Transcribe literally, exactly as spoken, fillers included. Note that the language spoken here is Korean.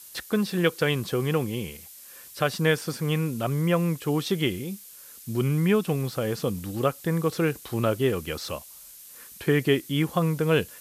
측근 실력자인 정인홍이 자신의 스승인 남명조식이 문묘종사에서 누락된 것을 분하게 여겨서 퇴계 이황 등을